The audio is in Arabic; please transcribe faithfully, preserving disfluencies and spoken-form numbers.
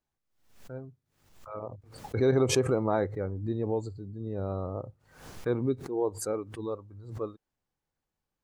فاهم. آه، كده كده مش هيفرق معاك يعني، الدنيا باظت، الدنيا خربت، هو سعر الدولار بالنسبة